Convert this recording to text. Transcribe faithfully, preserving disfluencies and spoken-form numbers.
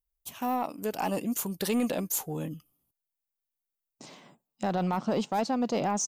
Ja, wird eine Impfung dringend empfohlen. Ja, dann mache ich weiter mit der ersten